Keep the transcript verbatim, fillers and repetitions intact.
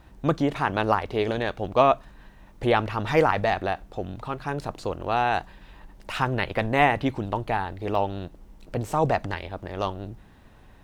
เมื่อกี้ผ่านมาหลายเทคแล้วเนี่ยผมก็พยายามทำให้หลายแบบแล้วผมค่อนข้างสับสนว่าทางไหนกันแน่ที่คุณต้องการคือลองเป็นเศร้าแบบไหนครับไหนลอง